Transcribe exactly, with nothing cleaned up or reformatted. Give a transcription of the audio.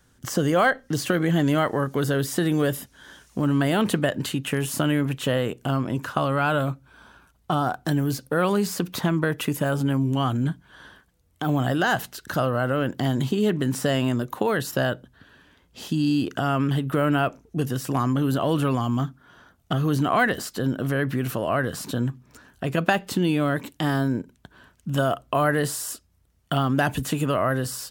So the art, the story behind the artwork was I was sitting with one of my own Tibetan teachers, Sonny Rinpoche, um, in Colorado, uh, and it was early September two thousand one, and when I left Colorado, and, and he had been saying in the course that he um, had grown up with this Lama, who was an older Lama, uh, who was an artist, and a very beautiful artist. And I got back to New York, and the artist, um, that particular artist's